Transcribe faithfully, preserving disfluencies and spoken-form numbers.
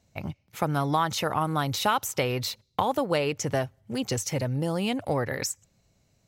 From the launch your online shop stage, all the way to the we just hit a million orders.